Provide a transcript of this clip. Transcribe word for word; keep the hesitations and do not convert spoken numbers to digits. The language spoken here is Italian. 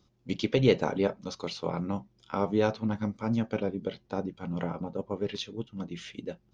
Wikipedia Italia, lo scorso anno, ha avviato una campagna per la libertà di panorama dopo aver ricevuto una diffida.